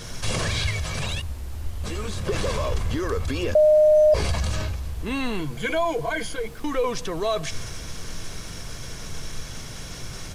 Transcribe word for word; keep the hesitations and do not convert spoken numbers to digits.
Deuce Bigalow, European. Hmm, you know, I say kudos to Rob.